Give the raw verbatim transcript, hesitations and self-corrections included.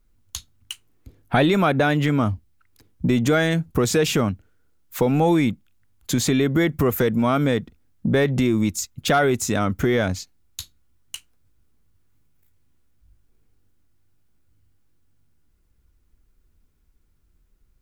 Halima Danjuma dey join procession for Mawlid to celebrate Prophet Muhammad birthday with charity and prayers.